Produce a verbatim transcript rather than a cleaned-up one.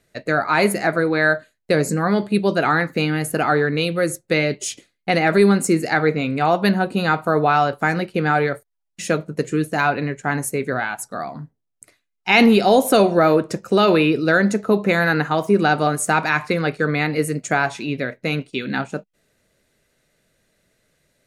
There are eyes everywhere. There's normal people that aren't famous, that are your neighbor's bitch, and everyone sees everything. Y'all have been hooking up for a while. It finally came out. You're shook that the truth's out, and you're trying to save your ass, girl. And he also wrote to Khloe, learn to co-parent on a healthy level and stop acting like your man isn't trash either. Thank you. Now shut